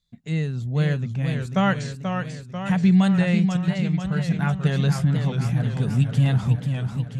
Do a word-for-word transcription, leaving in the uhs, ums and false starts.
is where the game starts. Starts. Happy Monday to every person out there listening. Hope you had a good weekend. Hope you